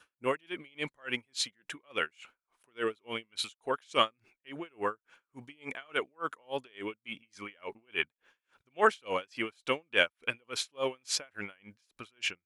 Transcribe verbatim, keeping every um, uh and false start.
nor did it mean imparting his secret to others, for there was only Missus Cork's son, a widower, who being out at work all day would be easily outwitted, the more so as he was stone deaf and of a slow and saturnine disposition.